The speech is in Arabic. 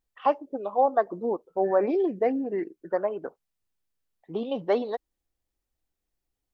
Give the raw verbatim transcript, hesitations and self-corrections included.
حاسس ان هو مكبوت، هو ليه مش زي ال- زمايله؟ ليه مش زي الناس؟